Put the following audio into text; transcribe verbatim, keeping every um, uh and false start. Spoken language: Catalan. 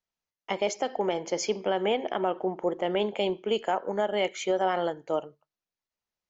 Aquesta comença simplement amb el comportament que implica una reacció davant l'entorn.